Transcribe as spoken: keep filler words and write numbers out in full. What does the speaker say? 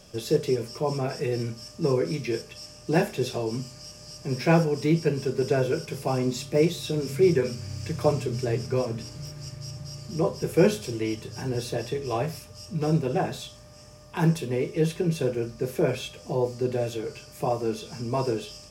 the city of Qoma in Lower Egypt, left his home and traveled deep into the desert to find space and freedom to contemplate God. Not the first to lead an ascetic life, nonetheless, Antony is considered the first of the desert fathers and mothers.